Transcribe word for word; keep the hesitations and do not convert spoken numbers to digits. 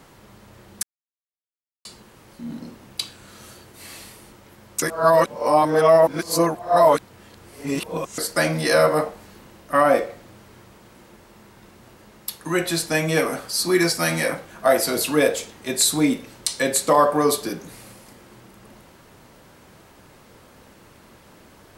Um, you know, this is a raw thing you ever. Alright. Richest thing ever. Sweetest thing ever. Alright, so it's rich. It's sweet. It's dark roasted.